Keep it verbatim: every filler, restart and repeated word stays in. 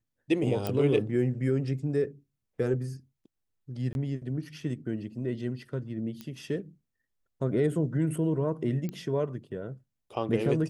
Değil mi Ama ya? Böyle hatırlamıyorum. Bir, ön- bir öncekinde yani biz yirmi yirmi üç kişilik bir öncekinde. Ecem'i çıkar yirmi iki kişi. Bak en son gün sonu rahat elli kişi vardık ya. kanka, evet. Mekandaki